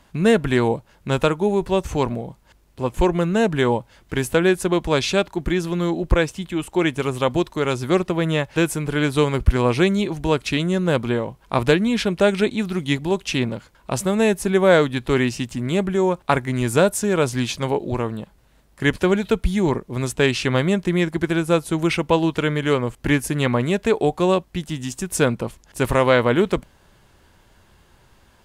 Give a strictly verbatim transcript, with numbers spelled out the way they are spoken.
Neblio на торговую платформу. Платформа Neblio представляет собой площадку, призванную упростить и ускорить разработку и развертывание децентрализованных приложений в блокчейне Neblio, а в дальнейшем также и в других блокчейнах. Основная целевая аудитория сети Neblio – организации различного уровня. Криптовалюта Pure в настоящий момент имеет капитализацию выше полутора миллионов при цене монеты около пятидесяти центов. Цифровая валюта